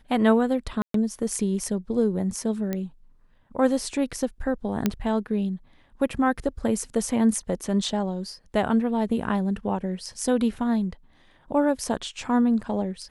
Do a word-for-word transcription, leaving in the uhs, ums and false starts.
At no other time is the sea so blue and silvery, or the streaks of purple and pale green, which mark the place of the sandspits and shallows that underlie the island waters, so defined, or of such charming colors,